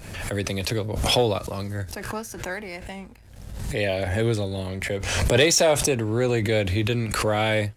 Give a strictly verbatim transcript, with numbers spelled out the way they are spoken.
everything. It took a whole lot longer. It took close to thirty, I think. Yeah, it was a long trip. But Asaph did really good. He didn't cry.